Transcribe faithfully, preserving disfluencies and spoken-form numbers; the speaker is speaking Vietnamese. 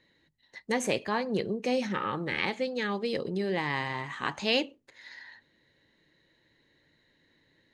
Nó sẽ có những cái họ mã với nhau, ví dụ như là họ thép.